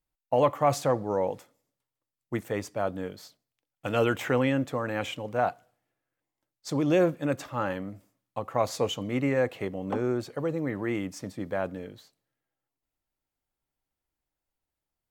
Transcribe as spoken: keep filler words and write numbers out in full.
All across our world, we face bad news. Another trillion to our national debt. So we live in a time across social media, cable news, everything we read seems to be bad news.